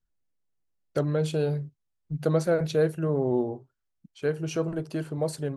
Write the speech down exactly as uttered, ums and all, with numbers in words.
طب ماشي، انت مثلا شايف له شايف له شغل كتير في مصر